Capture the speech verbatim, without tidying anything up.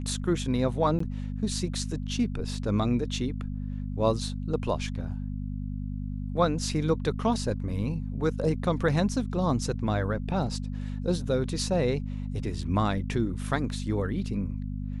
scrutiny of one who seeks the cheapest among the cheap was Laploshka. Once he looked across at me with a comprehensive glance at my repast, as though to say, "It is my two francs you are eating,"